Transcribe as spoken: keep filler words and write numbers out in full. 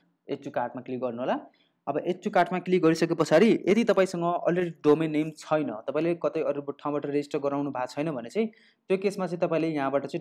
Add to कार्टमा click गर्नु होला। अब एड टु कार्टमा क्लिक गरिसके पछाडि यदि तपाईसँग अलरेडी डोमेन नेम छैन, तपाईले कतै अरू ठाउँबाट रेजिस्टर गराउनु भएको छैन भने चाहिँ त्यो केसमा चाहिँ तपाईले यहाँबाट चाहिँ